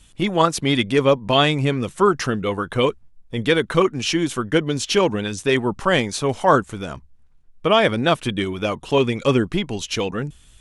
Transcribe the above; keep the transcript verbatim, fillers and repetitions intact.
He wants me to give up buying him the fur-trimmed overcoat and get a coat and shoes for Goodman's children as they were praying so hard for them. But I have enough to do without clothing other people's children.